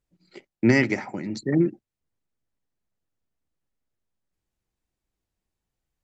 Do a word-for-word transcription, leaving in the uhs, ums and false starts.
ناجح وإنسان